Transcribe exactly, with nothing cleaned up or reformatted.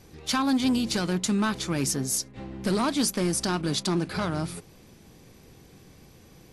challenging each other to match races. The lodges they established on the Curragh